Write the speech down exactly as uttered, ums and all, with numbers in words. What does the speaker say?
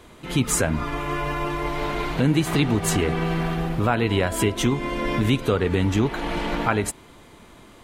Gibson. În distribuție: Valeria Seciu, Victor Ebenjuc, Alex